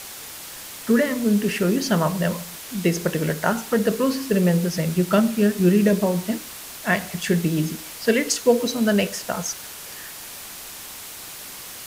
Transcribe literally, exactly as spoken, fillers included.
Today I'm going to show you some of them, this particular task, but the process remains the same. You come here, you read about them, and it should be easy. So let's focus on the next task.